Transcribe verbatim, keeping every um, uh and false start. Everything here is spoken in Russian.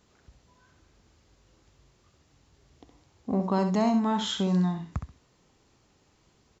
угадай машину